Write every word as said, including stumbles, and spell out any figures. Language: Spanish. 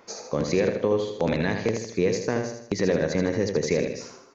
conciertos, homenajes, fiestas y celebraciones especiales.